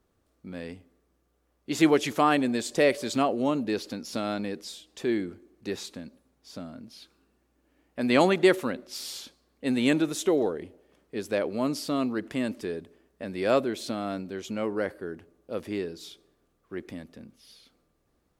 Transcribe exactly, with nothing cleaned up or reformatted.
me. You see, what you find in this text is not one distant son, it's two distant sons. And the only difference in the end of the story is that one son repented and the other son, there's no record of his repentance.